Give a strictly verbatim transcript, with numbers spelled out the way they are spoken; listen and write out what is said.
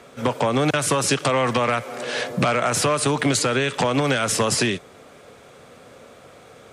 با قانون اساسی قرار دارد. بر اساس حکم صریح قانون اساسی